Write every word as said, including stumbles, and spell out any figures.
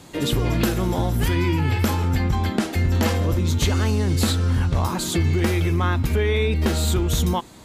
Just for a little more faith. Well, these giants are so big and my faith is so small.